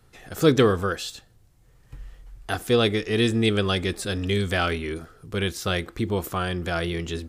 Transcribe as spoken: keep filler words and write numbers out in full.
I feel like they're reversed. I feel like it isn't even like it's a new value, but it's like people find value in just